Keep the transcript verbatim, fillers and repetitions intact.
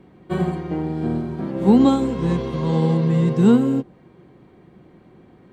Vous m'avez promis de